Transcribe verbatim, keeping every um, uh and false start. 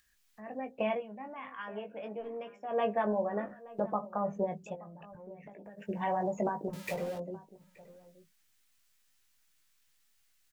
यार मैं कह रही हूँ ना, मैं आगे से जो नेक्स्ट वाला एग्जाम होगा ना, तो पक्का उसमें अच्छे नंबर लाऊंगी। फिर बस घर वालों से बात मत करिए अभी।